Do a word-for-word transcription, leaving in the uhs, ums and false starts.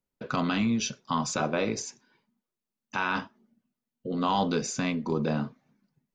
Comminges en Savès, à au nord de Saint-Gaudens.